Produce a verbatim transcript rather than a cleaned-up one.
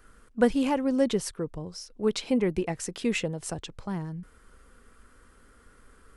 But he had religious scruples, which hindered the execution of such a plan.